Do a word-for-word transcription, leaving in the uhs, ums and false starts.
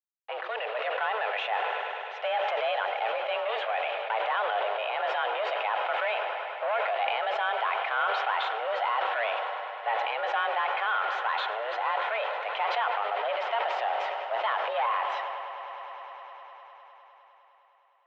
Included with your Prime membership. Stay up to date on everything newsworthy by downloading the Amazon Music app for free. Or go to amazon.com slash news ad free. That's amazon.com slash news ad free to catch up on the latest episodes without the ads.